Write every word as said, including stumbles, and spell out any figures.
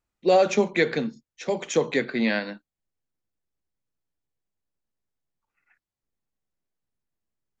La çok yakın. Çok çok yakın yani.